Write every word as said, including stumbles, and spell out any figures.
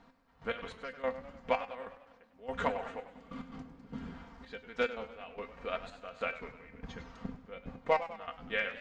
Bit was bigger, badder, and more colourful. Except we didn't have that look, that's, that's actually pretty much it. But apart from that, yeah,